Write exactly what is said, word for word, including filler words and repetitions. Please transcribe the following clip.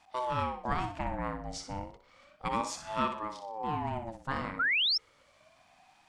He had a blanket around his head, and his head was nearly in the fire.